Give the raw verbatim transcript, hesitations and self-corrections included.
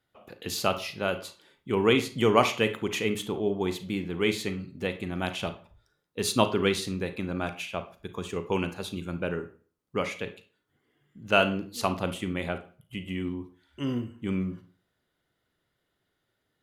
is such that your race, your rush deck, which aims to always be the racing deck in a matchup, is not the racing deck in the matchup because your opponent has an even better rush deck. Then sometimes you may have you you, mm. you